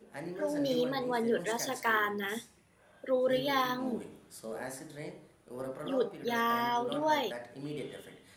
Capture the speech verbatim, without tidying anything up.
พรุ่ง Animals and นี้ human มัน beings วัน they หยุด must ราช have การ sleep. นะ รู้หรื They อ will ยั keep ง moving. So acid rain over a หยุ prolonged ด period of ยาว time will ด้ not วย have that immediate effect.